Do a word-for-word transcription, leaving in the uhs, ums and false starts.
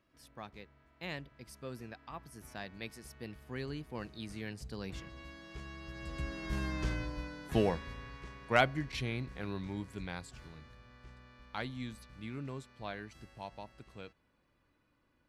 sprocket, and exposing the opposite side makes it spin freely for an easier installation. four. Grab your chain and remove the master link. I used needle nose pliers to pop off the clip,